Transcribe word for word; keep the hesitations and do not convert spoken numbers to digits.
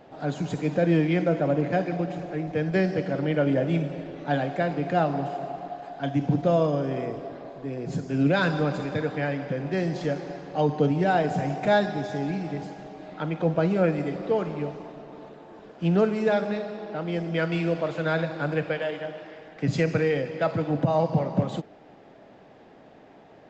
al subsecretario de Vivienda Tabaré Hackenbuch, al intendente Carmelo Villarín, al alcalde Carlos, al diputado de, de, de Durazno, al secretario general de Intendencia, autoridades, alcaldes, ediles, a mi compañero de directorio, y no olvidarme también mi amigo personal Andrés Pereira, que siempre está preocupado por, por su...